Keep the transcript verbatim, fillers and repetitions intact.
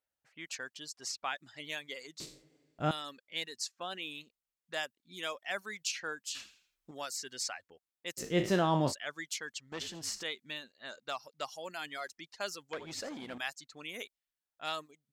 a few churches despite my young age. Um, and it's funny that, you know, every church wants to disciple. It's it's an almost every church mission statement, uh, the the whole nine yards, because of what you say, you know, Matthew twenty-eight. Um,